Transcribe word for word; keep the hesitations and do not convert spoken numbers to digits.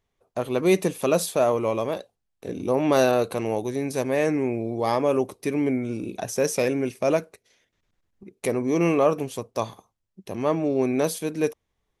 أغلبية الفلاسفة أو العلماء اللي هم كانوا موجودين زمان وعملوا كتير من الأساس علم الفلك، كانوا بيقولوا إن الأرض مسطحة. تمام، والناس فضلت